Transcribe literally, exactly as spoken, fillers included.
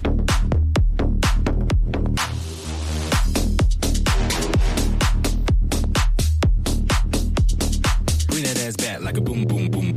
Bring that ass back like a boom, boom, boom.